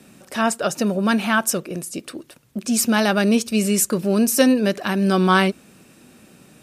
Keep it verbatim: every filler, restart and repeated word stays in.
Podcast aus dem Roman-Herzog-Institut. Diesmal aber nicht, wie Sie es gewohnt sind, mit einem normalen